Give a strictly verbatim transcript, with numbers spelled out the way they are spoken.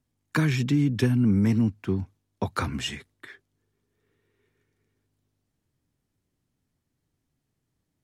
Každý den, minutu, okamžik.